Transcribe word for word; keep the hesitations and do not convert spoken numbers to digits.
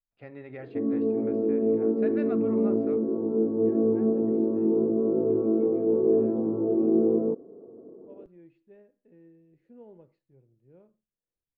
kendini gerçekleştirmesi filan. Senden de durum nasıl? Ya bende de işte baba diyor işte e, şunu olmak istiyorum diyor.